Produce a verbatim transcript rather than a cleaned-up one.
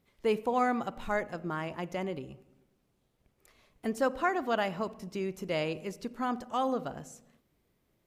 They form a part of my identity. And so part of what I hope to do today is to prompt all of us